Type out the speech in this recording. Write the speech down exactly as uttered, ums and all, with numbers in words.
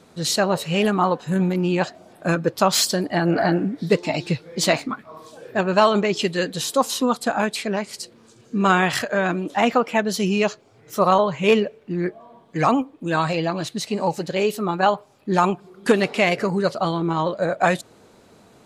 Dus zelf helemaal op hun manier uh, betasten en, en bekijken, zeg maar. We hebben wel een beetje de, de stofsoorten uitgelegd. Maar um, eigenlijk hebben ze hier vooral heel lang, ja heel lang is misschien overdreven, maar wel lang kunnen kijken hoe dat allemaal uh, uit